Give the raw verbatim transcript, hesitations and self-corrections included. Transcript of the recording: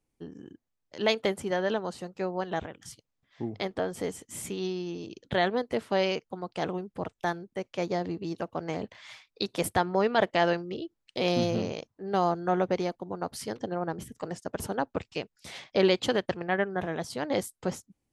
la intensidad de la emoción que hubo en la relación. Uh. Entonces, si realmente fue como que algo importante que haya vivido con él y que está muy marcado en mí, eh, uh-huh. no, no lo vería como una opción tener una amistad con esta persona, porque el hecho de terminar en una relación es pues